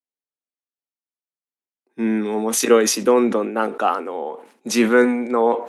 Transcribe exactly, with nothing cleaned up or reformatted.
うん、面白いし、どんどんなんかあの、自分の